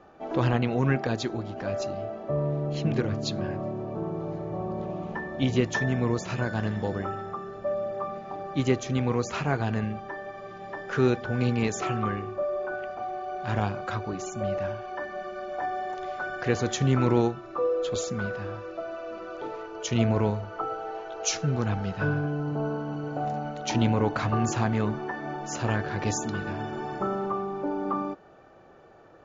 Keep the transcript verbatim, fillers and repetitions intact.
또 하나님 오늘까지 오기까지 힘들었지만 이제 주님으로 살아가는 법을, 이제 주님으로 살아가는 그 동행의 삶을 알아가고 있습니다. 그래서 주님으로 좋습니다. 주님으로 충분합니다. 주님으로 감사하며 살아가겠습니다.